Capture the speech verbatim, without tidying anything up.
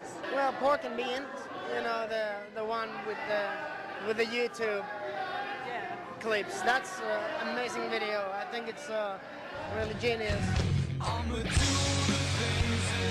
Well, pork and beans, you know, the the one with the with the YouTube yeah. clips. That's an amazing video. I think it's uh, really genius.